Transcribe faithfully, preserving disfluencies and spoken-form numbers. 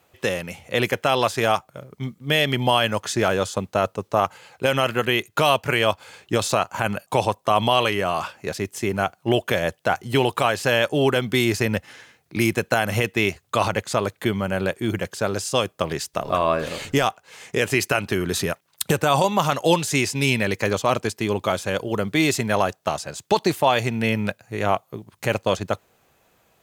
teeni. Eli tällaisia meemimainoksia, jossa on tämä tota Leonardo DiCaprio, jossa hän kohottaa maljaa ja sitten siinä lukee, että julkaisee uuden biisin, liitetään heti kahdeksankymmentäyhdeksän soittolistalle. Aa, ja, ja siis tämän tyylisiä. Ja tämä hommahan on siis niin, eli jos artisti julkaisee uuden biisin ja laittaa sen Spotifyhin niin, ja kertoo sitä